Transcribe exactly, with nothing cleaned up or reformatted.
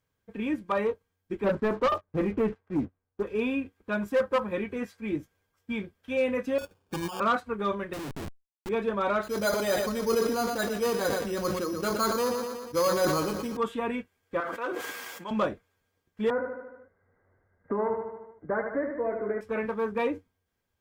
trees by the concept of heritage trees. তো এই concept of heritage trees scheme কে এনেছে? Maharashtra government এনেছে। ঠিক আছে, মহারাষ্ট্রের ব্যাপারে এখনই বলেছিলাম স্ট্যাটিকে, সিএম হচ্ছে Uddhav Thackeray, governor Bhagat Singh Koshyari, capital Mumbai. Clear? So that's it for today's current affairs, guys.